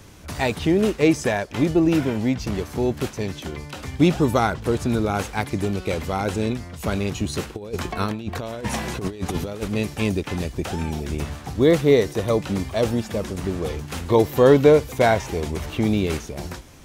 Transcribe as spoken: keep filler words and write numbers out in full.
At CUNY A S A P, we believe in reaching your full potential. We provide personalized academic advising, financial support, Omni cards, career development, and a connected community. We're here to help you every step of the way. Go further, faster with CUNY A S A P.